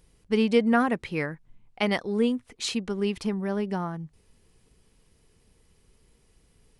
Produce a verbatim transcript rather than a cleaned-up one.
But he did not appear, and at length she believed him really gone.